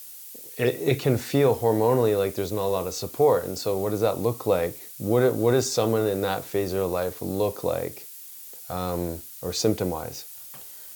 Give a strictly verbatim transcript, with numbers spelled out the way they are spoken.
it, it can feel hormonally like there's not a lot of support. And so what does that look like? What, what does someone in that phase of their life look like, um, or symptom-wise?